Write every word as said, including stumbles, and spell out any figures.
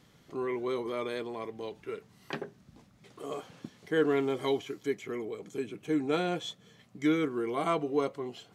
really well without adding a lot of bulk to it. Uh, carried around that holster, it fits really well. But these are two nice, good, reliable weapons